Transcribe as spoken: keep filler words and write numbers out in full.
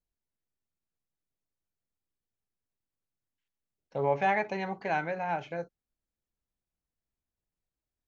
طب هو في حاجات تانية ممكن اعملها عشان